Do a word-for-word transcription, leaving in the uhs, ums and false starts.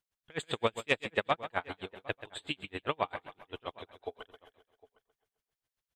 Presso qualsiasi tabaccaio è possibile trovare tutto ciò che occorre.